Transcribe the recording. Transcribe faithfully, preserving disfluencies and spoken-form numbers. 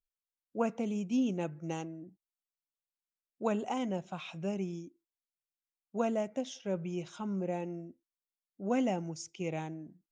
وتلدين ابنا، والآن فاحذري ولا تشربي خمرا ولا مسكرا.